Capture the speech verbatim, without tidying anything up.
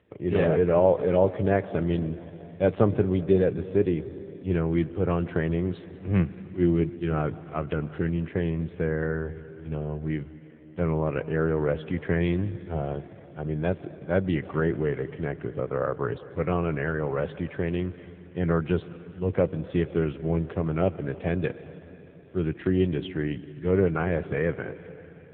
You know, yeah. it all it all connects. I mean, that's something we did at the city. You know, we'd put on trainings. Mm-hmm. We would, you know, I've, I've done pruning trainings there. You know, we've done a lot of aerial rescue training. Uh, I mean, that's that'd be a great way to connect with other arborists. Put on an aerial rescue training, and or just look up and see if there's one coming up and attend it. For the tree industry, go to an I S A event.